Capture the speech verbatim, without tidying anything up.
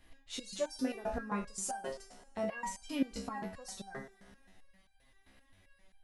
She's just made up her mind to sell it, and asked him to find a customer.